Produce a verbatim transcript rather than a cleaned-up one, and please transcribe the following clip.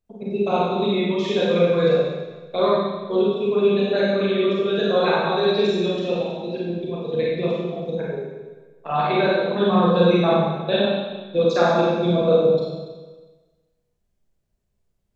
কিন্তু তার প্রতি নির্ভরশীল একেবারে হয়ে যাবে। কারণ প্রযুক্তির উপরে যদি আমরা একেবারে নির্ভরশীল হয়ে যাই, তাহলে আমাদের যে সৃজনশীলতা, আমাদের যে বুদ্ধিমত্তা, সেটা কিন্তু আসলে কমতে থাকবে। আহ এটা কখনোই মানব জাতি কাম্য না, তাই না? যে হচ্ছে আমাদের বুদ্ধিমত্তা কমছে।